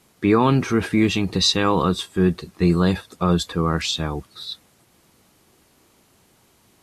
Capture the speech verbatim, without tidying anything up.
Beyond refusing to sell us food, they left us to ourselves.